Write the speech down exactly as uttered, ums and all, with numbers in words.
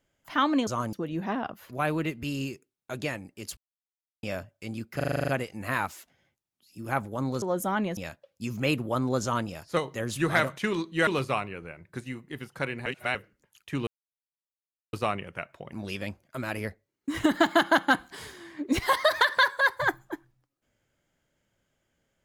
How many lasagnas would you have? Why would it be, again, it's lasagna and you cut it in half. You have one lasagna. lasagna. You've made one lasagna. So there's you have two you have lasagna then, because you if it's cut in half, you have two lasagna at that point. I'm leaving. I'm out of here.